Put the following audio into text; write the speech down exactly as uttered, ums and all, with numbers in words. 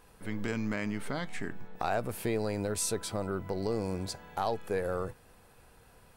having been manufactured. I have a feeling there's six hundred balloons out there.